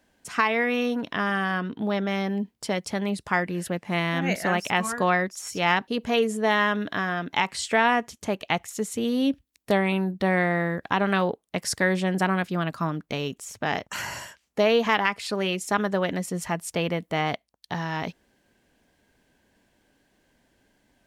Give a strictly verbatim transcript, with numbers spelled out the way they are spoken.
hiring um, women to attend these parties with him. Right, so like escorts. escorts. Yeah. He pays them um, extra to take ecstasy during their, I don't know, excursions. I don't know if you want to call them dates, but they had actually, some of the witnesses had stated that uh,